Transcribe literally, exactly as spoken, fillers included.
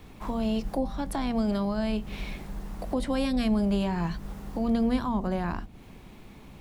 เฮ้ยกูเข้าใจมึงนะเว้ยกูช่วยยังไงมึงดีอ่ะกูนึกไม่ออกเลยอ่ะ